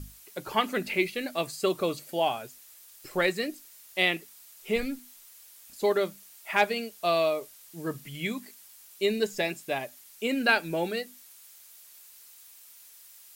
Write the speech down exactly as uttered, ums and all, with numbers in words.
a confrontation of Silco's flaws, present, and him sort of having a rebuke in the sense that in that moment,